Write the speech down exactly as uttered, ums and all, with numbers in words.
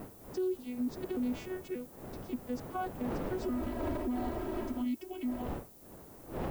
So use it and be sure to, to keep this podcast personal in twenty twenty-one.